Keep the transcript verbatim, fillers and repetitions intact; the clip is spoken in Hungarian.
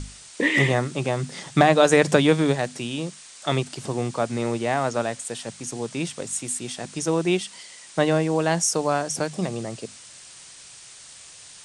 Igen, igen. Meg azért a jövő heti, amit ki fogunk adni, ugye, az Alexes epizód is, vagy Sissi-s epizód is nagyon jó lesz, szóval, szóval tényleg mindenképp